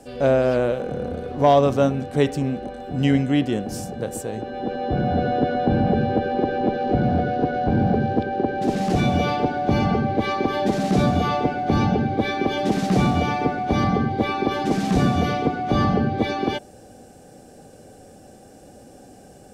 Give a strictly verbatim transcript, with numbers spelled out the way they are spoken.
uh, rather than creating new ingredients, let's say.